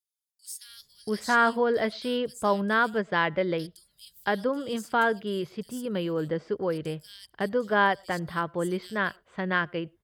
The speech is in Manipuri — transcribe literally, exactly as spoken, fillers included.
ꯎꯁꯥ ꯍꯣꯜ ꯑꯁꯤ ꯄꯥꯎꯅꯥ ꯕꯖꯥꯔꯗ ꯂꯩ, ꯑꯗꯨꯝ ꯏꯝꯐꯥꯜꯒꯤ ꯁꯤꯇꯤ ꯃꯌꯣꯜꯗꯁꯨ ꯑꯣꯏꯔꯦ, ꯑꯗꯨꯒ ꯇꯥꯟꯊꯥꯄꯣꯂꯤꯁꯅ ꯁꯅꯥ ꯀꯩ